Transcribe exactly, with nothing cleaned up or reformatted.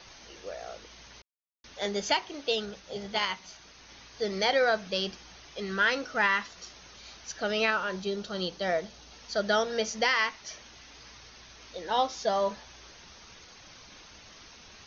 world. And the second thing is that the Nether update in Minecraft is coming out on June twenty-third. So don't miss that. And also,